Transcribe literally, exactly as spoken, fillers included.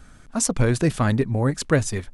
I suppose they find it more expressive.